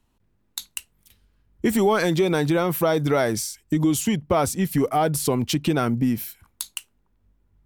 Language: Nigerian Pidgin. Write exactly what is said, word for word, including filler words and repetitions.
If you wan enjoy Nigerian fried rice, e go sweet pass if you add some chicken and beef.